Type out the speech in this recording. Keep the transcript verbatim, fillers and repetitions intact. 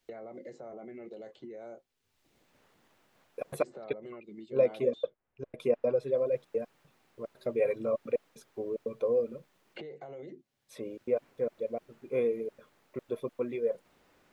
Ya la, estaba la menor de La Equidad. Estaba la menor de Millonarios. La Equidad, la Equidad ya no se llama La Equidad. Va a cambiar el nombre, el escudo, todo, ¿no? ¿Qué? ¿A lo bien? Sí, ya se va a llamar eh, Club de Fútbol Libertad.